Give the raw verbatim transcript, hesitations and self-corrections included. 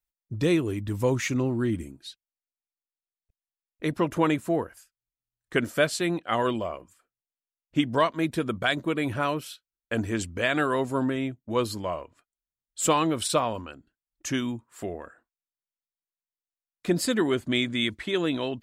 Daily Devotional Readings. April twenty-fourth. Confessing Our Love. He brought me to the banqueting house, and his banner over me was love. Song of Solomon, two four. Consider with me the appealing Old